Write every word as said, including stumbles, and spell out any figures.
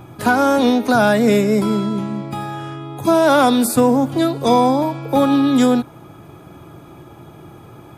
ทางไกลความสุขยังอบอุ่นอยู่